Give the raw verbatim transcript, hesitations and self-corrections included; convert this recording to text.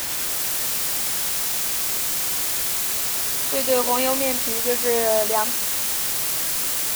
对对，黄油面皮就是凉皮。